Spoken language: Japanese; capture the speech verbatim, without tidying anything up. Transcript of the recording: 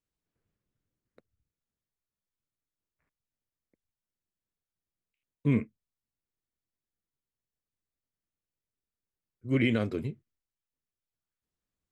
うん。グリーンランドに。